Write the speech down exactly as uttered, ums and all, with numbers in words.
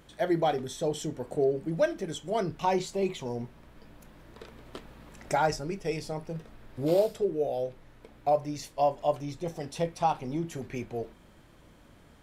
Everybody was so super cool. We went into this one high stakes room. Guys, let me tell you something. Wall to wall of these of, of these different TikTok and YouTube people.